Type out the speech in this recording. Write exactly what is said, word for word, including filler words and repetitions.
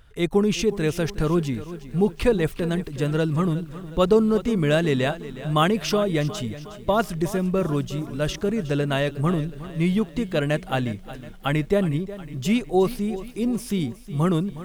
एकोणीसशे त्रेसष्ट रोजी मुख्य लेफ्टनंट जनरल म्हणून पदोन्नती मिळालेल्या माणेकशॉ यांची पाच डिसेंबर रोजी लष्करी दलनायक म्हणून नियुक्ती करण्यात आली आणि त्यांनी जी ओ सी इन सी म्हणून